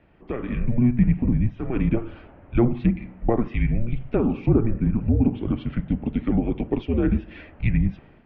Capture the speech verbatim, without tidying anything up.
el número de teléfono y de esa manera la U N S E C va a recibir un listado solamente de los números a los efectos de proteger los datos personales y de esa